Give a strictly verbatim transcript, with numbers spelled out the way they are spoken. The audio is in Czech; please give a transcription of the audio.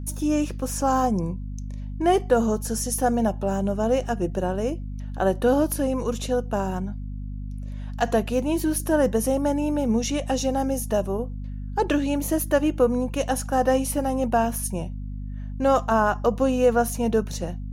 jejich poslání. Ne toho, co si sami naplánovali a vybrali, ale toho, co jim určil Pán. A tak jedni zůstali bezejmennými muži a ženami z davu, a druhým se staví pomníky a skládají se na ně básně. No a obojí je vlastně dobře.